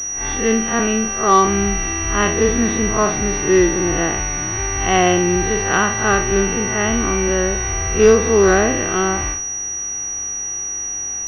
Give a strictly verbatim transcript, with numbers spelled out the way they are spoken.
then, I mean, um, I had business in Cosmosburg and that, and just outside Bloemfontein on the Eelpoort Road. Uh,